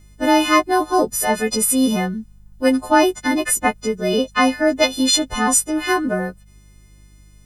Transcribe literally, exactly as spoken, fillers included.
but I had no hopes ever to see him, when quite unexpectedly I heard that he should pass through Hamburg.